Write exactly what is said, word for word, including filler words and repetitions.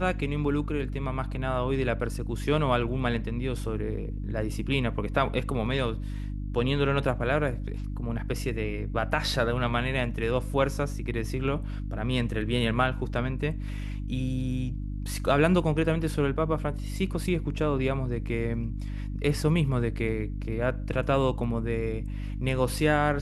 que no involucre el tema más que nada hoy de la persecución o algún malentendido sobre la disciplina, porque está, es como medio, poniéndolo en otras palabras, es como una especie de batalla de alguna manera entre dos fuerzas, si quiere decirlo, para mí entre el bien y el mal justamente. Y hablando concretamente sobre el Papa Francisco, sí he escuchado, digamos, de que eso mismo, de que, que ha tratado como de negociar